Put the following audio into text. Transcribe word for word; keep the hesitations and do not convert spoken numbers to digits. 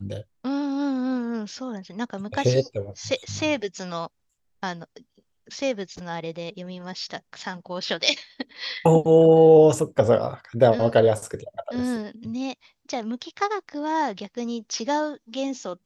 んで、うんうんうんうん、そうなんですね。なんか昔、へえって思ってませ、したね。生物の、あの、生物のあれで読みました。参考書で。おー、そっかそっか。では分かりやすくてよかったです。うん、うん、ね。じゃあ、無機化学は逆に違う元素